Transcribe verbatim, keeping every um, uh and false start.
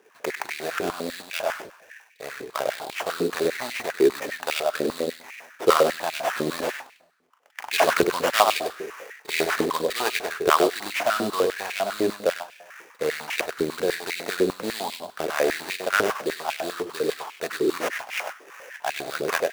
que si dejan un mensaje eh, para un solo teléfono, que es que la gente se conecta a la gente y la segunda parte es el psicólogo que se está utilizando esa herramienta en septiembre del mismo para ir a de pasar de los perfiles a nivel